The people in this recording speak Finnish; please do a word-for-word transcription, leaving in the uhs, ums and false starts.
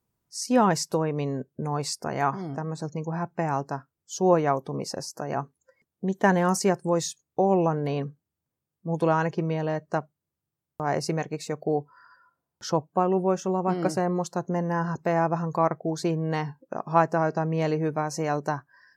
sijaistoiminnoista ja mm. tämmöiseltä niin kuin häpeältä suojautumisesta ja mitä ne asiat vois olla, niin mulla tulee ainakin mieleen, että esimerkiksi joku shoppailu voisi olla vaikka mm. semmoista, että mennään häpeää vähän karkuun sinne, haetaan jotain mielihyvää sieltä,